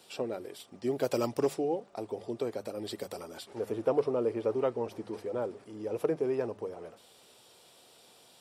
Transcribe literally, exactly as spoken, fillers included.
sonales de un catalán prófugo al conjunto de catalanes y catalanas. Necesitamos una legislatura constitucional y al frente de ella no puede haber.